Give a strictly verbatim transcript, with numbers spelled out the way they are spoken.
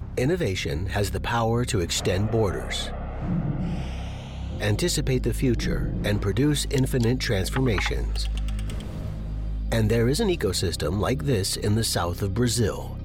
Innovation has the power to extend borders, anticipate the future, and produce infinite transformations. And there is an ecosystem like this in the south of Brazil.